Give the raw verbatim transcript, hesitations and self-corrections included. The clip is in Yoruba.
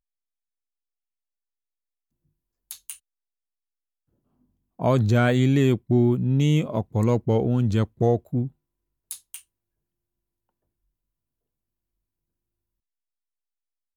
Ọjà ilé epo ní ọ̀pọ̀lọpọ̀ oúnjẹ pọ́ọ́kú.